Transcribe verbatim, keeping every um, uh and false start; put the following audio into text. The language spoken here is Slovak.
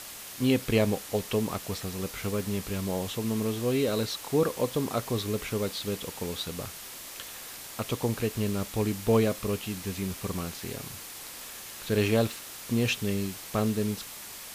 nie priamo o tom, ako sa zlepšovať, nie priamo o osobnom rozvoji, ale skôr o tom, ako zlepšovať svet okolo seba. A to konkrétne na poli boja proti dezinformáciám, ktoré žiaľ v dnešnej pandemickej